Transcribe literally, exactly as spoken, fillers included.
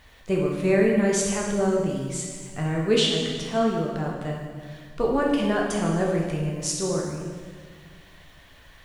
They were very nice tableaux, these, and I wish I could tell you about them, but one cannot tell everything in a story.